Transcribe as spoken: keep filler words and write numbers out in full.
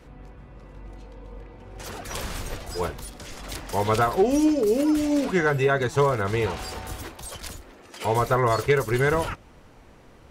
Bueno, vamos a matar. ¡Uh! ¡Uh! ¡Qué cantidad que son, amigos! Vamos a matar los arqueros primero.